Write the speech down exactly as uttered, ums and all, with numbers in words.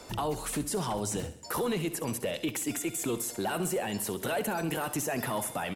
Auch für zu Hause. Krone Hit und der X X X Lutz laden Sie ein zu drei Tagen Gratis-Einkauf beim